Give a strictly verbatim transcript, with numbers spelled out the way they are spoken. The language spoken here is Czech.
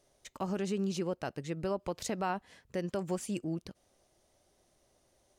k ohrožení života, takže bylo potřeba tento vosí út